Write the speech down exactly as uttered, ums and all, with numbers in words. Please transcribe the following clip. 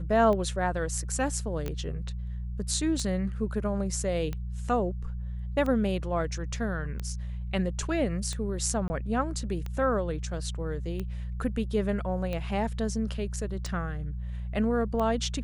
Belle was rather a successful agent, but Susan, who could only say "thope," never made large returns, and the twins, who were somewhat young to be thoroughly trustworthy, could be given only a half dozen cakes at a time, and were obliged to